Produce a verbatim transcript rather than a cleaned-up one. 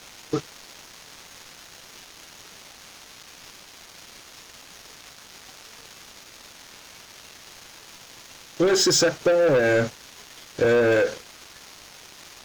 Ouais, c'est certain. Euh, euh,